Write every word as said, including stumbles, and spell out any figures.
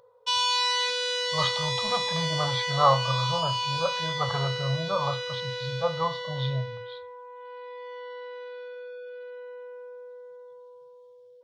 L'estructura tridimensional de la zona activa és la que determina l'especificitat dels enzims.